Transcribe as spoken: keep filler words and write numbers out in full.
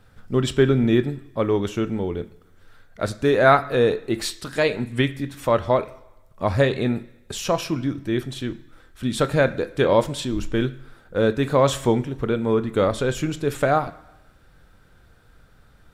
Nu har de spillet nitten og lukket sytten mål ind. Altså det er øh, ekstremt vigtigt for et hold at have en så solid defensiv, fordi så kan det offensive spil, øh, det kan også funkle på den måde, de gør. Så jeg synes, det er fair,